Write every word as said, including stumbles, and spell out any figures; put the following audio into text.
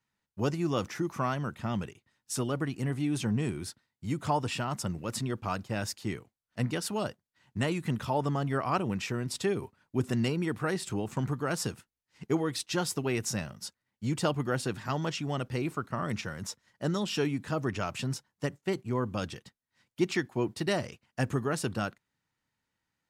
Whether you love true crime or comedy, celebrity interviews or news, you call the shots on what's in your podcast queue. And guess what? Now you can call them on your auto insurance too with the Name Your Price tool from Progressive. It works just the way it sounds. You tell Progressive how much you want to pay for car insurance, and they'll show you coverage options that fit your budget. Get your quote today at progressive dot com.